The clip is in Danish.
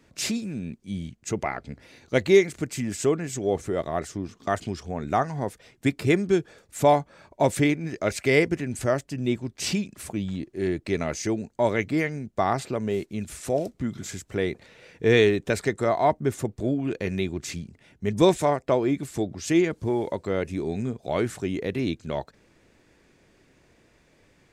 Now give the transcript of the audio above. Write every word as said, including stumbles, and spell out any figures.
tinen i tobakken. Regeringspartiets sundhedsordfører Rasmus Horn Langhoff vil kæmpe for at finde og skabe den første nikotinfrie øh, generation, og regeringen barsler med en forebyggelsesplan, øh, der skal gøre op med forbruget af nikotin. Men hvorfor dog ikke fokusere på at gøre de unge røgfrie? Er det ikke nok?